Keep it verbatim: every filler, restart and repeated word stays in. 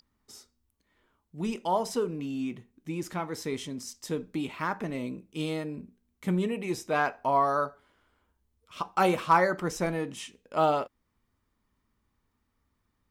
We also need these conversations to be happening in communities that are a higher percentage uh,